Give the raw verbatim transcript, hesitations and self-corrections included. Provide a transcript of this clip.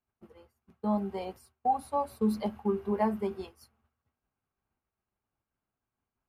Londres, donde expuso sus esculturas de yeso.